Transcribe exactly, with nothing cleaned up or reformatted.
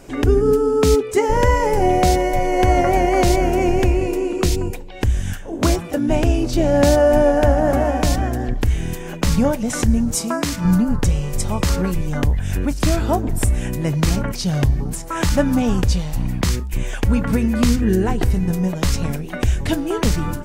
Today, with the Major, you're listening to New Day Talk Radio with your host, Lynette Jones, the Major. We bring you life in the military, community,